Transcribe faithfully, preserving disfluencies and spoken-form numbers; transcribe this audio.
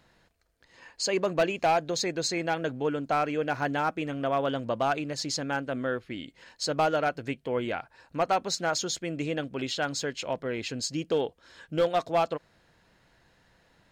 Sa ibang balita, dose-dose na ang nagboluntaryo na hanapin ang nawawalang babae na si Samantha Murphy sa Ballarat, Victoria, matapos na suspindihin ng pulisya ang search operations dito. Noong Akwatro